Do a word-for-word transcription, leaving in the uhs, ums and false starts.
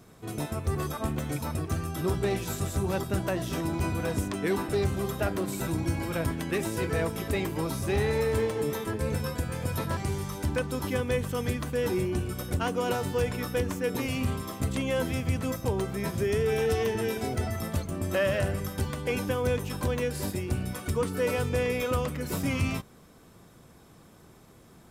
No beijo sussurra tantas juras, eu bebo da doçura desse mel que tem você. Tanto que amei só me feri, agora foi que percebi, tinha vivido por viver. É, então eu te conheci, gostei, amei, enlouqueci.